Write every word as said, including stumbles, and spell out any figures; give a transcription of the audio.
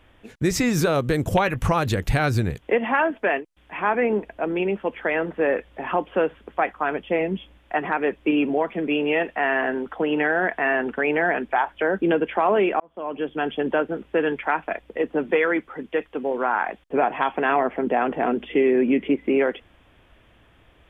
This has uh, been quite a project, hasn't it? It has been. Having a meaningful transit helps us fight climate change and have it be more convenient and cleaner and greener and faster. You know, the trolley, also I'll just mention, doesn't sit in traffic. It's a very predictable ride. It's about half an hour from downtown to U T C or to